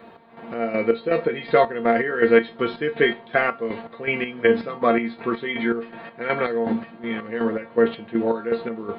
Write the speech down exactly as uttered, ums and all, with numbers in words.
Uh, the stuff that he's talking about here is a specific type of cleaning that somebody's procedure, and I'm not going to you know hammer that question too hard. That's number